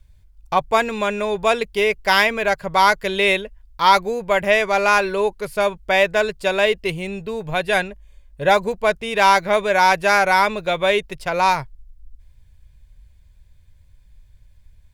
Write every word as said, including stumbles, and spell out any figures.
अपन मनोबलके कायम रखबाक लेल आगू बढ़यवला लोकसब पैदल चलैत हिन्दू भजन 'रघुपति राघव राजा राम' गबैत छलाह।